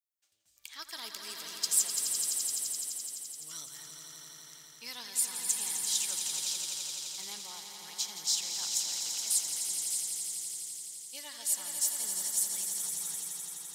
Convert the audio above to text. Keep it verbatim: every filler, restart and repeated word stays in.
How could I believe what he just said to me? Well then. Yura Hassan's hand stroked my cheek, and then brought my chin straight up so I could kiss him at ease. Yura Hassan's thin lips laid upon mine.